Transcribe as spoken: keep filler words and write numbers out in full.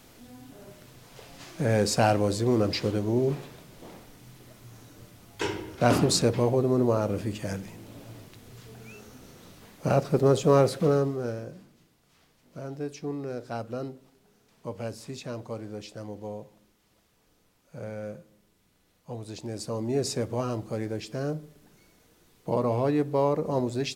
سربازیمون هم شده بود، رفتیم سپاه خودمون رو معرفی کردیم. بعد خدمت شما عرض کنم بنده چون قبلا با پدسیج همکاری داشتم و با آموزش نظامی سپاه همکاری داشتم، بارهای بار آموزش